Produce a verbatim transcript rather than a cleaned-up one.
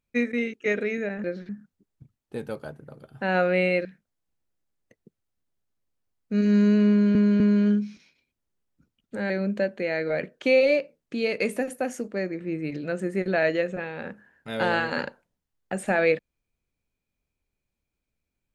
Sí, sí, qué risa. Te toca, te toca. A ver. mm, una pregunta te hago. A ver, ¿qué pie... Esta está súper difícil. No sé si la vayas a, A ver. a, a saber.